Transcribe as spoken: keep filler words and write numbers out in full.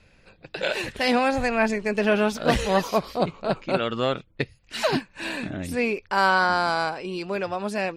También vamos a hacer una sección del horóscopo. Sí, aquí los dos. Sí, uh, y bueno, vamos a